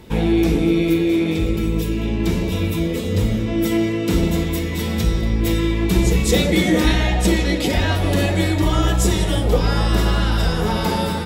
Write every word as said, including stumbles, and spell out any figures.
Take your hand to the cowboy every once in a while.